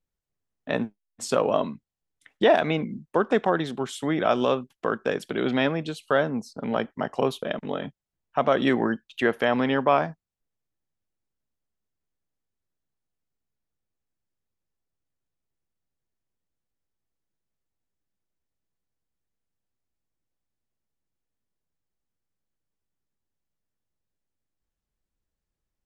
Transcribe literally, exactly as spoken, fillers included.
And so, um, yeah, I mean, birthday parties were sweet. I loved birthdays, but it was mainly just friends and like my close family. How about you? Were, did you have family nearby?